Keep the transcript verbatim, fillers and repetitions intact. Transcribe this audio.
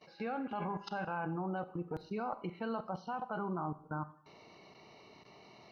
Accions arrossegant una aplicació i fent-la passar per una altra.